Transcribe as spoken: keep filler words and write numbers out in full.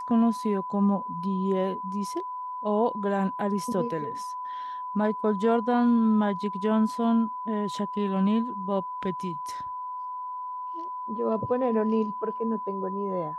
conocido como Die- Diesel o Gran Ujú. Aristóteles. Michael Jordan, Magic Johnson, eh, Shaquille O'Neal, Bob Pettit. Yo voy a poner O'Neill porque no tengo ni idea.